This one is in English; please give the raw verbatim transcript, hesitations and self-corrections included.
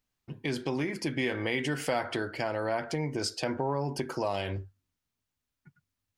is believed to be a major factor counteracting this temporal decline.